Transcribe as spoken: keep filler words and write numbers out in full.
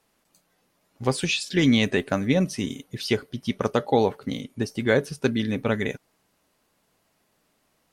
В осуществлении этой Конвенции и всех пяти протоколов к ней достигается стабильный прогресс.